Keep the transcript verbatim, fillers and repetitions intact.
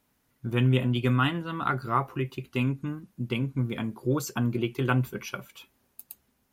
Wenn wir an die Gemeinsame Agrarpolitik denken, denken wir an groß angelegte Landwirtschaft.